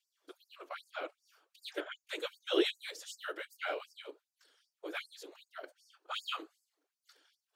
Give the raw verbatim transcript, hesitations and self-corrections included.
Modify Cloud. You can think of a million ways to share a big file with you without using OneDrive. Um,